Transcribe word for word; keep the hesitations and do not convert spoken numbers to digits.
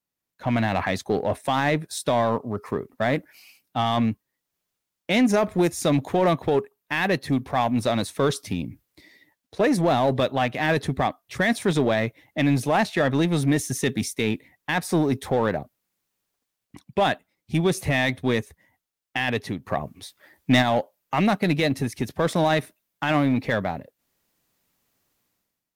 coming out of high school, a five-star recruit, right? Um, ends up with some quote-unquote attitude problems on his first team. Plays well, but like attitude problem. Transfers away, and in his last year, I believe it was Mississippi State, absolutely tore it up. But he was tagged with attitude problems. Now, I'm not going to get into this kid's personal life. I don't even care about it.